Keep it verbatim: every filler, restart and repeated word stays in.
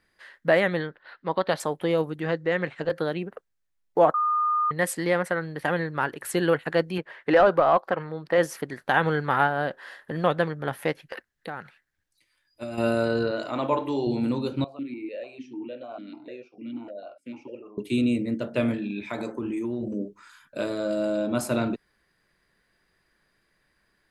بقى يعمل مقاطع صوتية وفيديوهات، بيعمل حاجات غريبة. الناس اللي هي مثلا بتتعامل مع الاكسل والحاجات دي، الاي اي بقى اكتر ممتاز في التعامل مع النوع ده من الملفات يعني. آه، انا برضو من وجهة نظري اي شغلانه اي شغلانه فيها شغل روتيني، ان انت بتعمل حاجه كل يوم و آه، مثلا